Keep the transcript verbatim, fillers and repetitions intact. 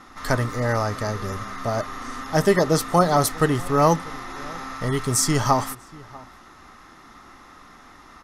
cutting air like I did. But I think at this point I was pretty thrilled, and you can see how